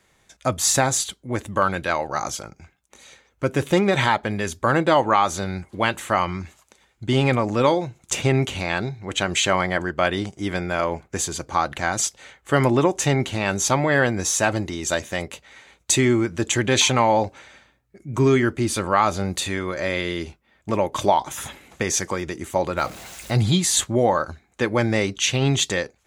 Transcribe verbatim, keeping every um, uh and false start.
obsessed with Bernadelle Rozin. But the thing that happened is Bernadelle Rozin went from being in a little tin can, which I'm showing everybody, even though this is a podcast, from a little tin can somewhere in the seventies, I think, to the traditional glue your piece of rosin to a little cloth, basically, that you folded up. And he swore that when they changed it